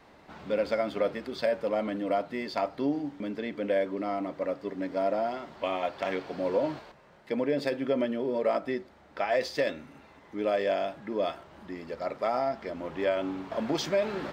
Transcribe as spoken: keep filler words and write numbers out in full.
Berdasarkan surat itu, saya telah menyurati satu Menteri Pendayagunaan Aparatur Negara, Pak Cahyokumolo. Kemudian saya juga menyurati K S N wilayah dua di Jakarta, kemudian Ombudsman